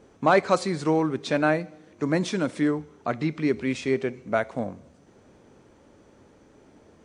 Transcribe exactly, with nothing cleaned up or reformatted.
Mike Hussey's role with Chennai, to mention a few, are deeply appreciated back home.